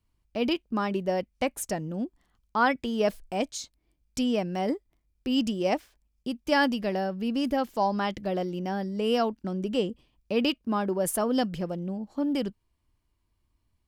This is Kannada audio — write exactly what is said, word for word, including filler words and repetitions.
ಎಡಿಟ್ ಮಾಡಿದ ಟೆಕ್ಸ್ಟ್ ಅನ್ನು ಆರ್.ಟಿ.ಎಫ್.ಎಚ್, ಟಿ.ಎಮ್.ಎಲ್, ಪಿ.ಡಿ.ಎಫ್ ಇತ್ಯಾದಿಗಳ ವಿವಿಧ ಫಾರ್ಮ್ಯಾಟ್‌ಗಳಲ್ಲಿನ ಲೇಔಟ್‌ನೊಂದಿಗೆ ಎಡಿಟ್ ಮಾಡುವ ಸೌಲಭ್ಯವನ್ನು ಹೊಂದಿರು